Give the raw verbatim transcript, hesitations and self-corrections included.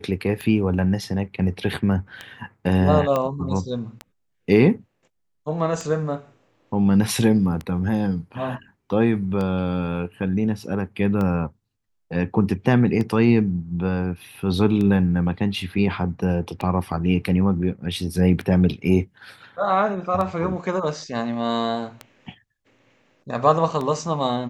بشكل كافي ولا الناس هناك كانت رخمة؟ لا آه لا، هم ناس رمة. ايه. هم ناس رمة. هم ناس رمة، تمام. اه. طيب، آه خليني اسألك كده. آه كنت بتعمل ايه طيب؟ آه في ظل ان ما كانش فيه حد تتعرف عليه، كان يومك بيبقى ماشي ازاي؟ بتعمل ايه؟ لا عادي بتعرف اجيبه كده، بس يعني ما يعني بعد ما خلصنا ما